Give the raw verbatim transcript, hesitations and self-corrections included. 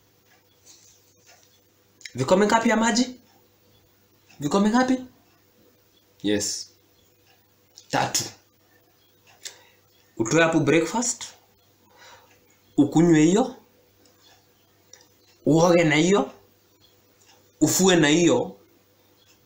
Vikombe ngapi ya maji? Vikombe ngapi? Yes. Tatu. Utoe hapo breakfast. Ukunywe hiyo. Uoge na hiyo. Ufue na hiyo.